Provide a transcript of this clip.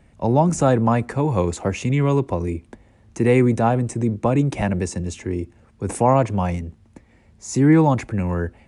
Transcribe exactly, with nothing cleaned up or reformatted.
Alongside my co-host Harshini Relapalli, today we dive into the budding cannabis industry with Faraj Mayan, serial entrepreneur